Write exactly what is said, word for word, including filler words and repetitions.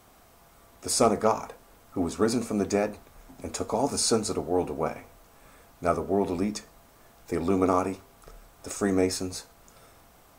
the Son of God, who was risen from the dead and took all the sins of the world away. Now the world elite, the Illuminati, the Freemasons,